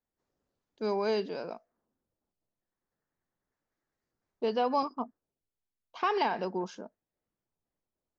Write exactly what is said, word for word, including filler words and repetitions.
对，我也觉得，别再问号，他们俩的故事。